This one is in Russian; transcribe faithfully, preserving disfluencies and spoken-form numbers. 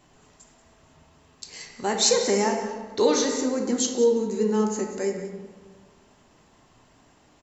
Вообще-то я тоже сегодня в школу в двенадцать пойду.